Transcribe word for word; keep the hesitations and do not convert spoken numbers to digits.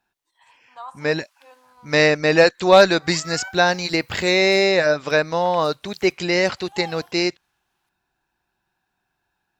Non, c'est Mais, le- vrai que Mais, mais là, toi, le business plan, il est prêt, euh, vraiment, euh, tout est clair, tout est noté.